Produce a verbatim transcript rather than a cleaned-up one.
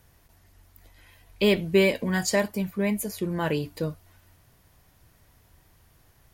Ebbe una certa influenza sul marito.